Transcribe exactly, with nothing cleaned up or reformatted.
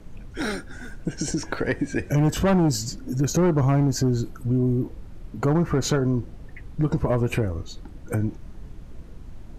This is crazy. And it's funny, is the story behind this is we were going for a certain, looking for other trailers, and